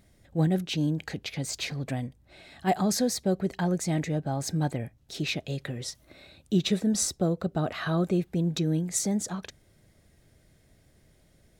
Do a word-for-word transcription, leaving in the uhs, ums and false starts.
one of Jean Kutchka's children. I also spoke with Alexandria Bell's mother, Keisha Akers. Each of them spoke about how they've been doing since October.